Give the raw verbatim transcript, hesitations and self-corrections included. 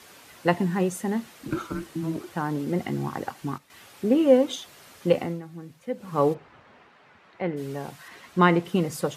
لكن هاي السنة دخل نوع ثاني من أنواع الأقمار. ليش؟ لأنه انتبهوا المالكين السوشيال